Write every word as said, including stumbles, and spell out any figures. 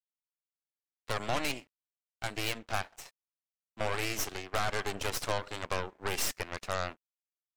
their money and the impact more easily, rather than just talking about risk and return.